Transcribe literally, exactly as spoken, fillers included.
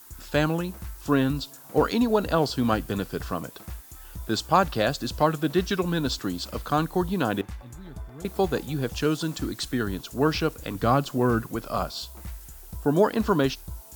family, friends, or anyone else who might benefit from it. This podcast is part of the digital ministries of Concord United, and we are grateful that you have chosen to experience worship and God's Word with us. For more information